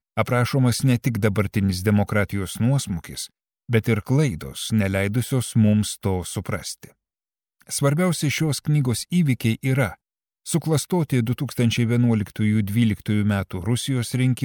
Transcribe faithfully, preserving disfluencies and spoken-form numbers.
aprašomas ne tik dabartinis demokratijos nuosmukis, bet ir klaidos, neleidusios mums to suprasti. Svarbiausi šios knygos įvykiai yra suklastoti du tūkstančiai vienuoliktųjų dvyliktųjų metų Rusijos rinkimai,